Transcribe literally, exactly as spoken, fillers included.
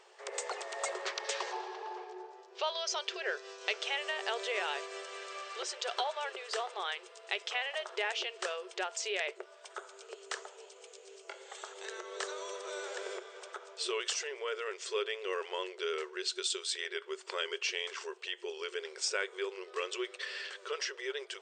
Follow us on Twitter at Canada L J I. Listen to all our news online at canada dash info dot c a. So extreme weather and flooding are among the risks associated with climate change for people living in Sackville, New Brunswick, contributing to